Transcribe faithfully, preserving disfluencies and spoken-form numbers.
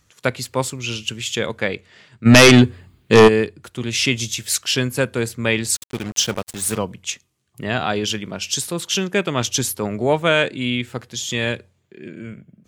w taki sposób, że rzeczywiście okej, okay, mail, yy, który siedzi ci w skrzynce, to jest mail, z którym trzeba coś zrobić. Nie? A jeżeli masz czystą skrzynkę, to masz czystą głowę i faktycznie yy,